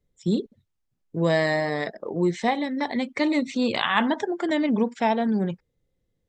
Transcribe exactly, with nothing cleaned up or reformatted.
فيه و... وفعلا لا نتكلم فيه عامة. ممكن نعمل جروب فعلا